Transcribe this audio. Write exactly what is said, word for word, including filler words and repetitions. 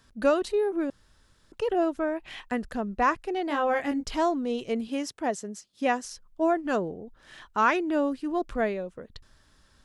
Go to your room, get over, and come back in an hour and tell me in his presence, yes or no. I know you will pray over it.